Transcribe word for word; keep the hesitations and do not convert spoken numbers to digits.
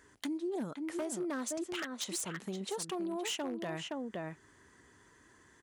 And look, and there's look, a nasty there's patch, a nasty of, something patch of something just on your just shoulder. On your shoulder.